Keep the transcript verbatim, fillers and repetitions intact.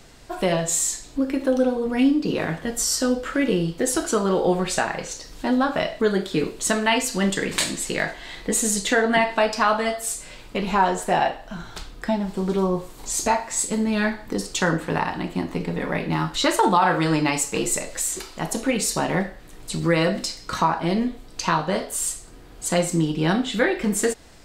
This. Look at the little reindeer. That's so pretty. This looks a little oversized. I love it. Really cute. Some nice wintry things here. This is a turtleneck by Talbots. It has that uh, kind of the little specks in there. There's a term for that and I can't think of it right now. She has a lot of really nice basics. That's a pretty sweater. It's ribbed, cotton, Talbots, size medium. She's very consistent.